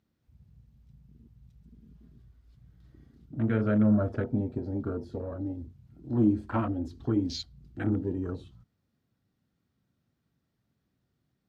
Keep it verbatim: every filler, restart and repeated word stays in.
And guys, I know my technique isn't good, so I mean, leave comments, please, in the videos.